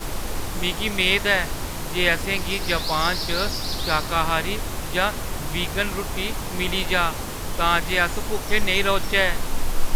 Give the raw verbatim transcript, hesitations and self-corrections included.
मिगी मेद ऐ जे असेंगी जापान च शाकाहारी जां वीगन रुट्टी मिली जाऽ तां जे अस भुक्खे नेईं रौह्‌चै।